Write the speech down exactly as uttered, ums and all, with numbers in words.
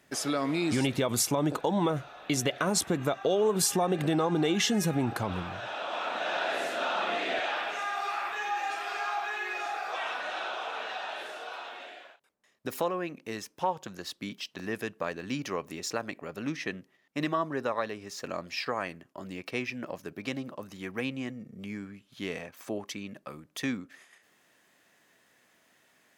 Unity of Islamic Ummah is the aspect that all of Islamic denominations have in common. The following is part of the speech delivered by the leader of the Islamic Revolution in Imam Rida alayhi salam's shrine on the occasion of the beginning of the Iranian New Year fourteen oh two.